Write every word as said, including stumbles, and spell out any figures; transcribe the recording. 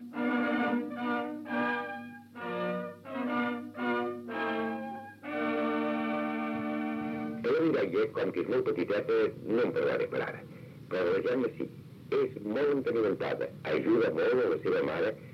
Devo dire che qualche molto di tempo non provare a parlare, però la gente sì, è molto diventata, aiuta molto, lo si va male,